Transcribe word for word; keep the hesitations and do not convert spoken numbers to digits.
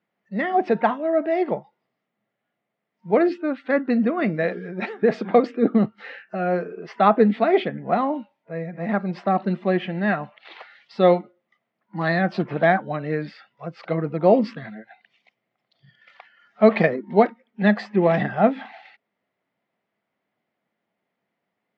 Now it's a dollar a bagel. What has the Fed been doing? They, they're supposed to uh, stop inflation. Well, they, they haven't stopped inflation now. So my answer to that one is, let's go to the gold standard. Okay, what next do I have?